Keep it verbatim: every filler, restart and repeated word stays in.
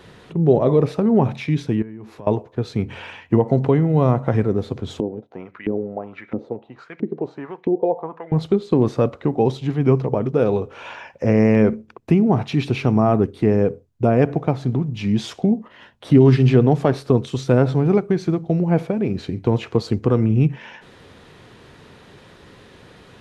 Muito bom. Agora, sabe um artista, e aí eu falo, porque assim, eu acompanho a carreira dessa pessoa há muito tempo, e é uma indicação que sempre que possível eu tô colocando para algumas pessoas, sabe? Porque eu gosto de vender o trabalho dela. É, tem um artista chamada que é da época assim do disco, que hoje em dia não faz tanto sucesso, mas ela é conhecida como referência. Então, tipo assim, pra mim,